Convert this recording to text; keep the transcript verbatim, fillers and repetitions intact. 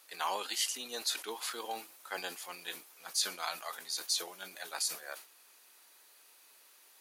Genaue Richtlinien zur Durchführung können von den nationalen Organisationen erlassen werden.